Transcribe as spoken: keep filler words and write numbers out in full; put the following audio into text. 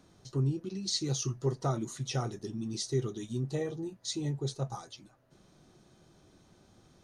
Disponibili sia sul portale ufficiale del Ministero degli Interni sia in questa pagina.